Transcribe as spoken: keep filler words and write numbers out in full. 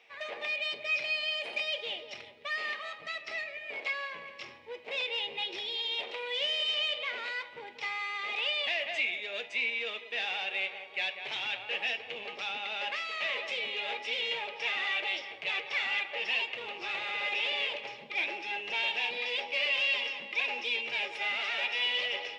जियो प्यारे क्या ठाट है तुम्हारे, जियो जियो प्यारे क्या ठाट है तुम्हारे, रंग महल के रंगीन नजारे।